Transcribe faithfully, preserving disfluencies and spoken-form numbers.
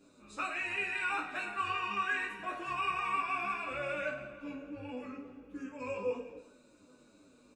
Saria per noi fatale un ultimo